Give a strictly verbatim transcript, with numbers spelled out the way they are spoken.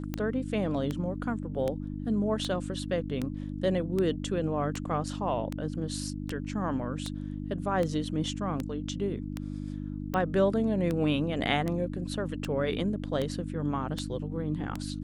thirty families more comfortable and more self-respecting than it would to enlarge Cross Hall, as Mister Chalmers advises me strongly to do, by building a new wing and adding a conservatory in the place of your modest little greenhouse.